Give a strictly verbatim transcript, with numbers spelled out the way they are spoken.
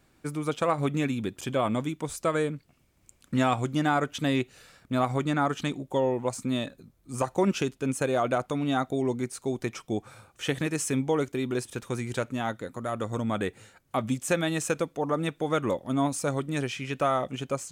Jezdu začala hodně líbit, přidala nový postavy, měla hodně náročnej, měla hodně náročný úkol vlastně zakončit ten seriál, dát tomu nějakou logickou tečku, všechny ty symboly, které byly z předchozích řad, nějak jako dát dohromady. A víceméně se to podle mě povedlo. Ono se hodně řeší, že ta, že ta